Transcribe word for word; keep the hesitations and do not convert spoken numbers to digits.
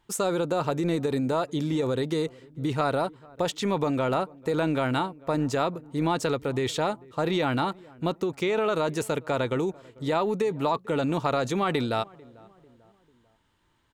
ಸಾವಿರದ ಹದಿನೈದರಿಂದ ಇಲ್ಲಿಯವರೆಗೆ ಬಿಹಾರ, ಪಶ್ಚಿಮ ಬಂಗಾಳ, ತೆಲಂಗಾಣ, ಪಂಜಾಬ್, ಹಿಮಾಚಲ ಪ್ರದೇಶ, ಹರಿಯಾಣ ಮತ್ತು ಕೇರಳ ರಾಜ್ಯ ಸರ್ಕಾರಗಳು ಯಾವುದೇ ಬ್ಲಾಕ್ಗಳನ್ನು ಹರಾಜು ಮಾಡಿಲ್ಲ.